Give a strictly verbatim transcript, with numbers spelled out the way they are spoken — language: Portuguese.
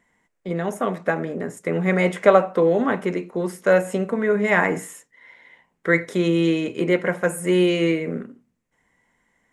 E não são vitaminas. Tem um remédio que ela toma que ele custa cinco mil reais, porque ele é para fazer